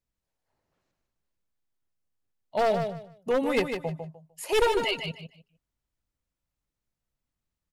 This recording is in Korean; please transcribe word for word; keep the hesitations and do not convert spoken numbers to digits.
어, 너무 예뻐. 세련돼.